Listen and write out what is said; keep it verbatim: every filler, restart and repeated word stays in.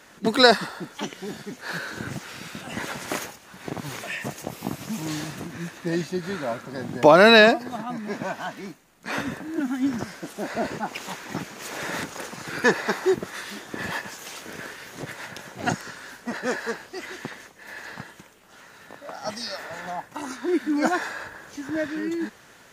Boucle. Değişecek artık evde. Bana ne? Hadi ya Allah. Çizmedi.